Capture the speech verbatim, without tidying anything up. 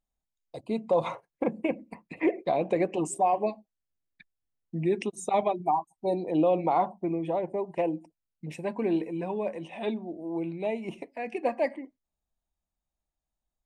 اكيد طبعا. يعني انت جيت للصعبه، جيت للصعبه المعفن اللي هو المعفن ومش عارف ايه وكلت. مش هتاكل ال- اللي هو الحلو والني؟ اكيد هتاكله.